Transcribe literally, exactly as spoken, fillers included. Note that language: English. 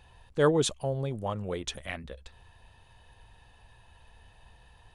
There was only one way to end it.